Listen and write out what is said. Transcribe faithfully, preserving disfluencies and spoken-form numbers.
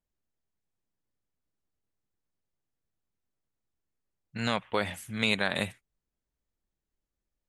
No, pues mira,